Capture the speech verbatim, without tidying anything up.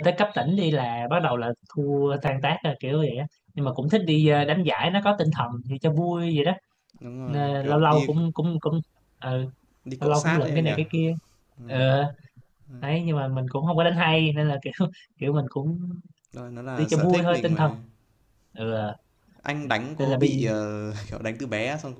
tới cấp tỉnh đi là bắt đầu là thua tan tác rồi, kiểu vậy á. Nhưng mà cũng thích đi ờ, đánh giải, nó có tinh thần thì cho vui vậy đó. Đúng rồi, Nên lâu kiểu lâu đi cũng cũng cũng ờ, đi lâu cọ lâu cũng sát lượm đấy cái nhỉ. này cái kia. Ừ. ờ Ừ. Đấy, nhưng mà mình cũng không có đánh hay nên là kiểu kiểu mình cũng Rồi nó đi là cho sở vui thích thôi, mình tinh thần. mà. ừ Anh đánh Nên có là bị bây ờ, kiểu đánh từ bé xong